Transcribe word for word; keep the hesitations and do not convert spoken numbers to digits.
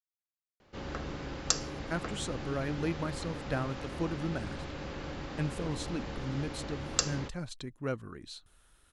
After supper, I laid myself down at the foot of the mast and fell asleep in the midst of fantastic reveries.